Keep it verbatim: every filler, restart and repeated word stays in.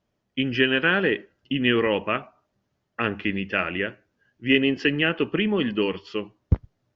In generale, in Europa, anche in Italia, viene insegnato primo il dorso.